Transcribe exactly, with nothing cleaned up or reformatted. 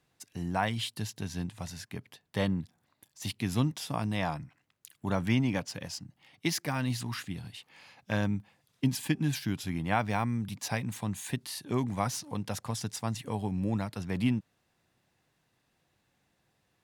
Leichteste sind, was es gibt. Denn sich gesund zu ernähren oder weniger zu essen, ist gar nicht so schwierig. Ähm, ins Fitnessstudio zu gehen, ja, wir haben die Zeiten von Fit irgendwas und das kostet zwanzig Euro im Monat, das wäre die